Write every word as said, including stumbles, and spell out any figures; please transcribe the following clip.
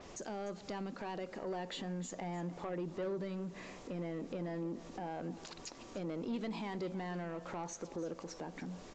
of democratic elections and party building in an, in an, um, in an even-handed manner across the political spectrum.